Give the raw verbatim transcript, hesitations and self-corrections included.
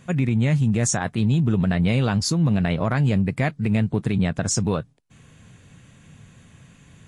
Dirinya hingga saat ini belum menanyai langsung mengenai orang yang dekat dengan putrinya tersebut.